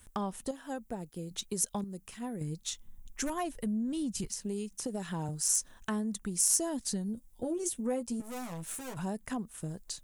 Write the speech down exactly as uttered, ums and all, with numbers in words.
After her baggage is on the carriage, drive immediately to the house and be certain all is ready there for her comfort.